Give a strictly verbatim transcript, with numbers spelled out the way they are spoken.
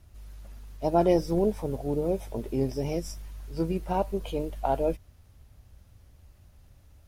Er war der Sohn von Rudolf und Ilse Heß sowie Patenkind Adolf